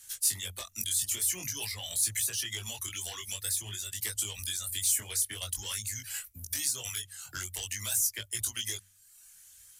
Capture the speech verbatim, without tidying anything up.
s'il n'y a pas de situation d'urgence. Et puis sachez également que devant l'augmentation des indicateurs des infections respiratoires aiguës, désormais le port du masque est obligatoire.